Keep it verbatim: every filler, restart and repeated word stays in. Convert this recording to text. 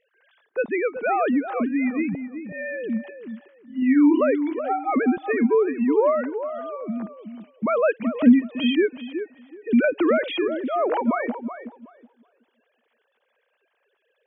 Nothing of value comes easy. You like me. I'm in the same boat as you are. My life continues to shift in that direction. I want my